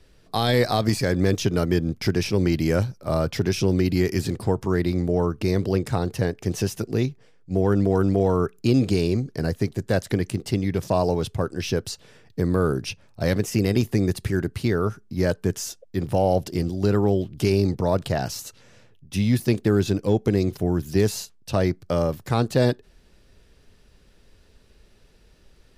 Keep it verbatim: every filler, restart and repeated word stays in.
I obviously I mentioned I'm in traditional media. Uh, traditional media is incorporating more gambling content consistently, more and more and more in-game, and I think that that's going to continue to follow as partnerships emerge. I haven't seen anything that's peer-to-peer yet that's involved in literal game broadcasts. Do you think there is an opening for this type of content?